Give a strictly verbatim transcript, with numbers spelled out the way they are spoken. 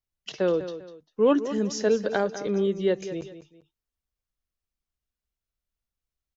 Claude ruled himself out immediately.